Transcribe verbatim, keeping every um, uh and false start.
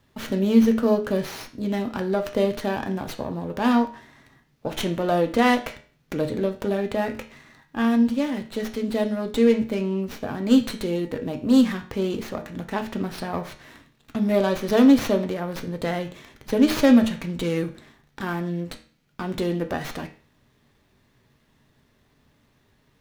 off the musical because, you know, I love theatre and that's what I'm all about. Watching Below Deck, bloody love Below Deck. And yeah, just in general doing things that I need to do that make me happy so I can look after myself and realise there's only so many hours in the day, there's only so much I can do, and I'm doing the best I can.